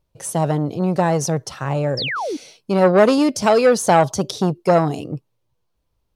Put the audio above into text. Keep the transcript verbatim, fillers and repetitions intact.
seven and you guys are tired. You know, what do you tell yourself to keep going?